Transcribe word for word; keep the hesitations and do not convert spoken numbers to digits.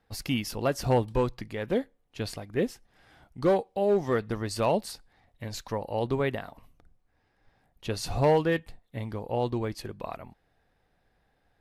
keys. So let's hold both together, just like this. Go over the results and scroll all the way down. Just hold it and go all the way to the bottom.